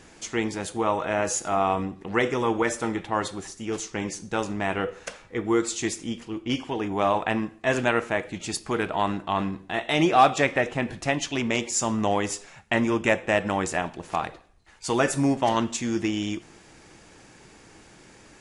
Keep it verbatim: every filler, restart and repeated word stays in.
strings as well as um, regular Western guitars with steel strings, doesn't matter. It works just equal, equally well, and as a matter of fact, you just put it on, on any object that can potentially make some noise, and you'll get that noise amplified. So let's move on to the